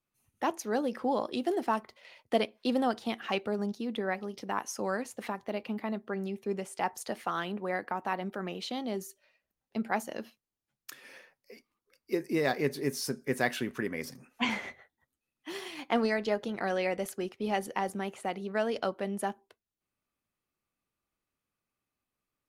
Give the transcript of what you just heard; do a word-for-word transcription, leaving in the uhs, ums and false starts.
That's really cool. Even the fact that it even though it can't hyperlink you directly to that source, the fact that it can kind of bring you through the steps to find where it got that information is impressive. It, yeah, it's it's it's actually pretty amazing. And we were joking earlier this week because, as Mike said, he really opens up